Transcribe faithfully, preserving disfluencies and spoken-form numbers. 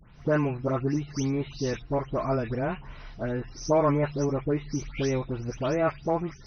temu w brazylijskim mieście Porto Alegre. Sporo miast europejskich przejęło te zwyczaje, a w